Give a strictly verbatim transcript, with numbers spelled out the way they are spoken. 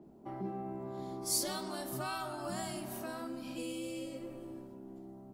Somewhere far away from here.